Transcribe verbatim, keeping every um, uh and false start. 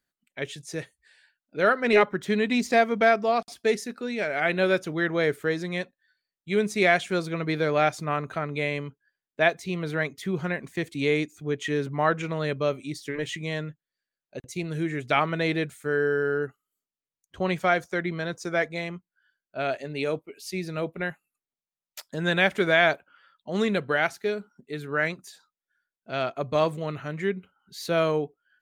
I should say there aren't many opportunities to have a bad loss, basically. I, I know that's a weird way of phrasing it. U N C Asheville is going to be their last non-con game. That team is ranked two hundred fifty-eighth, which is marginally above Eastern Michigan, a team the Hoosiers dominated for twenty-five, thirty minutes of that game uh, in the op- season opener. And then after that, only Nebraska is ranked uh, above one hundred. So